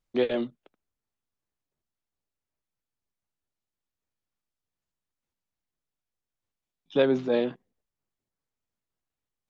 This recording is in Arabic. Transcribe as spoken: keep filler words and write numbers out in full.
جامد. تلعب ازاي؟